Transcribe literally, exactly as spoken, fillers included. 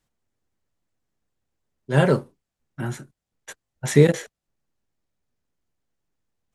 Claro, as- así es.